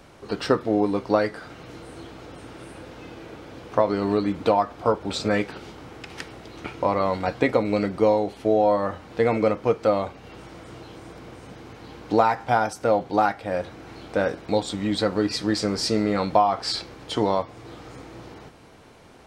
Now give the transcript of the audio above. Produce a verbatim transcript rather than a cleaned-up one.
what the triple would look like. Probably a really dark purple snake. But um, I think I'm gonna go for, I think I'm gonna put the black pastel blackhead that most of you have recently seen me unbox to a